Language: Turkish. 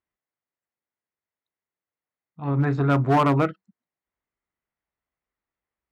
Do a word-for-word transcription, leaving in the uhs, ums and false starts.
Ama mesela bu aralar